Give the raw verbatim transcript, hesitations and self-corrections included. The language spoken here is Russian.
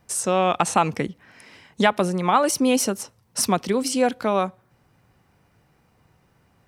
с осанкой. Я позанималась месяц, смотрю в зеркало,